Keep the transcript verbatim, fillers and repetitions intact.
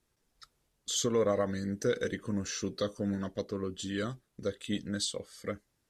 Solo raramente è riconosciuta come una patologia da chi ne soffre.